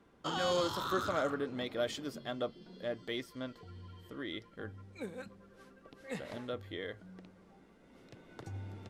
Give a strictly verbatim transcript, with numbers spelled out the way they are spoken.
No, it's the first time I ever didn't make it. I should just end up at basement three, or to end up here.